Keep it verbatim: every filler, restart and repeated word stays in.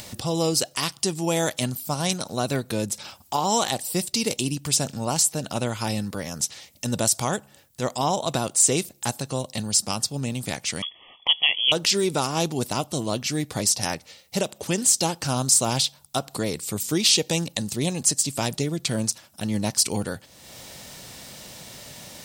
Polos, activewear, and fine leather goods, all at fifty to eighty percent less than other high-end brands. And the best part? They're all about safe, ethical, and responsible manufacturing. Luxury vibe without the luxury price tag. Hit up quince.com slash upgrade for free shipping and three sixty-five day returns on your next order.